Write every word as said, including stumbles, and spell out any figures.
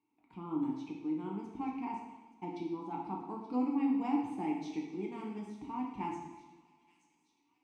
com. That's Strictly Anonymous Podcast at gmail dot com. Or go to my website, Strictly Anonymous Podcast